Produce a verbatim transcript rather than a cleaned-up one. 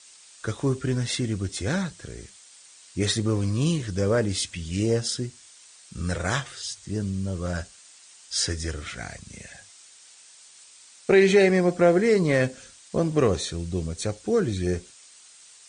какую приносили бы театры, если бы в них давались пьесы нравственного содержания. Проезжая мимо правления, он бросил думать о пользе